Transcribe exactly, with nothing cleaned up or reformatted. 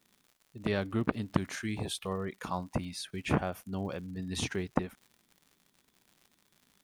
They are grouped into three historic counties which have no administrative